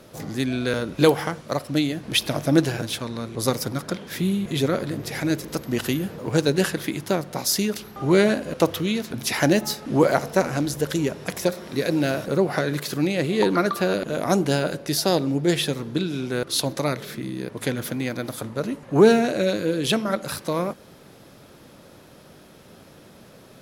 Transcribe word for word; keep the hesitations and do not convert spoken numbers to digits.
هذه اللوحة رقمية مش تعتمدها إن شاء الله وزارة النقل في إجراء الامتحانات التطبيقية، وهذا داخل في إطار تعصير وتطوير الامتحانات وإعطائها مصداقية أكثر، لأن الروحة الإلكترونية هي معناتها عندها اتصال مباشر بالسنترال في وكالة الفنية للنقل البري وجمع الأخطاء.